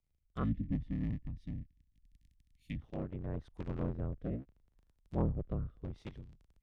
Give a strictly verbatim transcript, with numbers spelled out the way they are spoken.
আনটো বছৰৰ পাছত শেষৰ দিনা স্কুললৈ যাওঁতে মই হতাশ হৈছিলোঁ।